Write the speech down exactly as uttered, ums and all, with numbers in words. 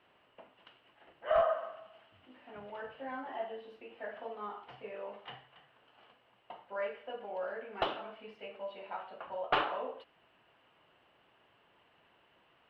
Kind of work around the edges. Just be careful not to break the board. You might have a few staples you have to pull out.